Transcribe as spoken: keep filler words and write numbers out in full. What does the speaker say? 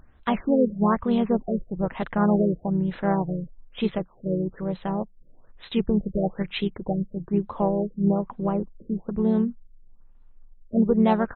I feel exactly as if Easterbrook had gone away from me forever, she said slowly to herself, stooping to dab her cheek against the blue coral, milk-white peace bloom, and would never